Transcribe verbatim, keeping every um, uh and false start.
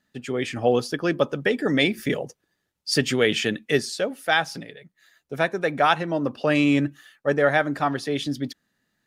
situation holistically, but the Baker Mayfield situation is so fascinating. The fact that they got him on the plane, right? They were having conversations between